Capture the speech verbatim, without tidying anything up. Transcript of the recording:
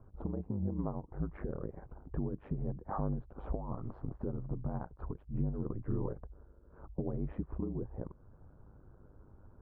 so making him mount her chariot, to which she had harnessed swans instead of the bats which generally drew it. Away she flew with him.